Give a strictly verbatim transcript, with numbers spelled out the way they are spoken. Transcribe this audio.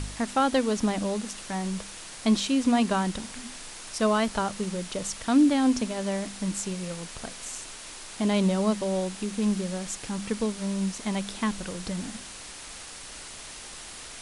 Her father was my oldest friend, and she's my goddaughter, so I thought we would just come down together and see the old place. And I know of old you can give us comfortable rooms and a capital dinner.